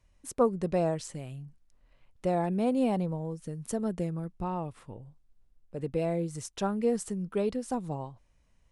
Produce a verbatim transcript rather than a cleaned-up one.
spoke the Bear, saying, "There are many animals, and some of them are powerful, but the Bear is the strongest and greatest of all.